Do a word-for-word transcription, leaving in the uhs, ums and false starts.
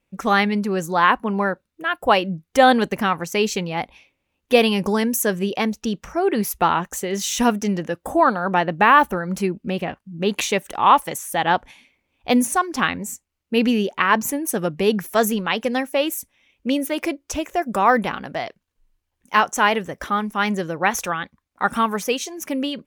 climb into his lap when we're not quite done with the conversation yet, getting a glimpse of the empty produce boxes shoved into the corner by the bathroom to make a makeshift office setup, and sometimes maybe the absence of a big fuzzy mic in their face means they could take their guard down a bit. Outside of the confines of the restaurant, our conversations can be